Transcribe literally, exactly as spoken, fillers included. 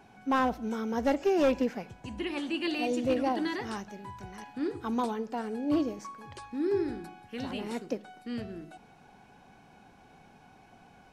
మా మా మదర్కి ఎయిటీ ఫైవ్. ఇద్దరు హెల్దీగా తిరుగుతున్నారు. అమ్మ వంట అన్నీ చేసుకుంటారు. యాక్టివ్.